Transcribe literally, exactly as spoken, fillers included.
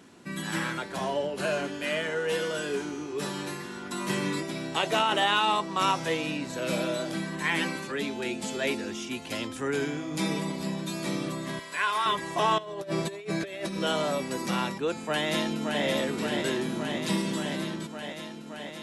and I called her Mary Lou. I got out my visa, and three weeks later she came through. Now I'm falling deep in love with my good friend Mary Lou.